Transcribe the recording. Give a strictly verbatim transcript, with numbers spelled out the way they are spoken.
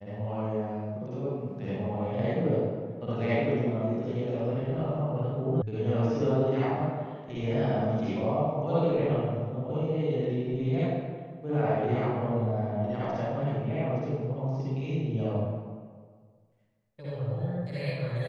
Để một hồi, à, tôi tôi có để một hồi thấy cũng được, ừ, thấy cũng được nhưng mà tự tự nhiên bây giờ tôi thấy nó nó không còn hứng thú nữa. Kiểu như hồi xưa tôi đi học á, thì á hả, mình chỉ có mỗi cái vé thôi, mình có mỗi cái đi đi đi ép với lại đi học thôi, nên là đi học xong có mấy thằng ghé thôi chứ cũng không có suy nghĩ gì nhiều. Chung là cũng em ép mà